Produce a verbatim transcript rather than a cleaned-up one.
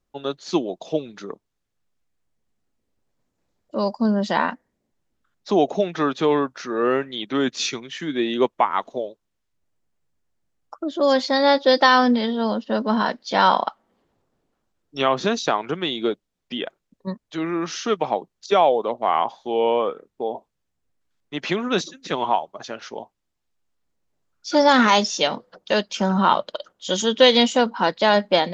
中的自我控制。我控制啥？自我控制就是指你对情绪的一个把控。可是我现在最大问题是我睡不好觉啊。你要先想这么一个点，嗯，就是睡不好觉的话和不，你平时的心情好吗？先说。现在还行，就挺好的，只是最近睡不好觉，变